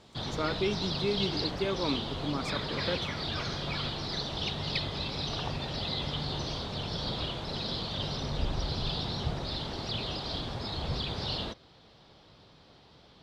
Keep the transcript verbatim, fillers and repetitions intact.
so a ɓeydi jeeɗiɗi e jeegom hokkuma sappo e tati